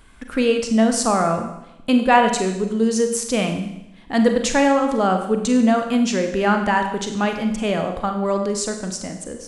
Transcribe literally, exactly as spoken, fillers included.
create no sorrow, ingratitude would lose its sting, and the betrayal of love would do no injury beyond that which it might entail upon worldly circumstances.